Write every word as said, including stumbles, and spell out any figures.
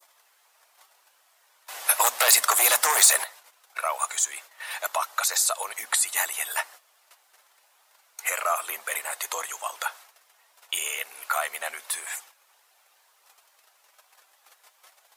Ottaisitko vielä toisen? Rauha kysyi. Pakkasessa on yksi jäljellä. Herra Lindberg näytti torjuvalta. En kai minä nyt...